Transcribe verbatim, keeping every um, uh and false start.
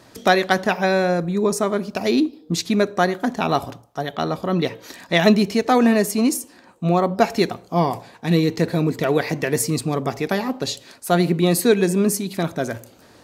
الطريقه تاع بيو سافر كي تعي مش كيما الطريقه تاع الاخر، الطريقه الاخرى مليحه. اي عندي تيتا ولا هنا سينيس مربع تيتا. اه انايا التكامل تاع واحد على سينيس مربع تيتا يعطش صافي. بيان سور لازم نسي كيف نختزل.